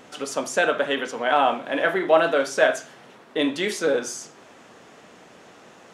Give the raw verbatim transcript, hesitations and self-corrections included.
sort of some set of behaviors of my arm, and every one of those sets induces